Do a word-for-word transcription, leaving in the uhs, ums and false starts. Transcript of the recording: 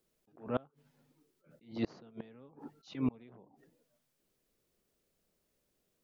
gufungura igisomero kimuriho